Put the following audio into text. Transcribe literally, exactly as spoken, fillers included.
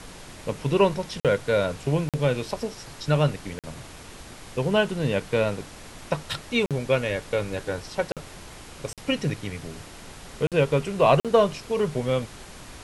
그러니까 부드러운 터치로 약간 좁은 공간에도 싹싹 지나가는 느낌이잖아. 호날두는 약간 딱 탁 띄운 공간에 약간 약간 살짝 스프린트 느낌이고. 그래서 약간 좀 더 아름다운 축구를 보면